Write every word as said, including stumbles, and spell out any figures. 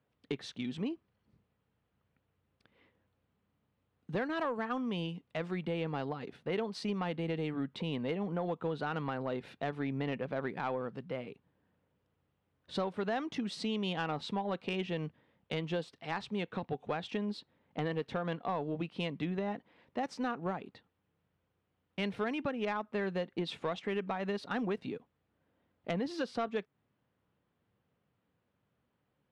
Excuse me? They're not around me every day in my life. They don't see my day-to-day routine. They don't know what goes on in my life every minute of every hour of the day. So for them to see me on a small occasion and just ask me a couple questions and then determine, oh, well, we can't do that, that's not right. And for anybody out there that is frustrated by this, I'm with you. And this is a subject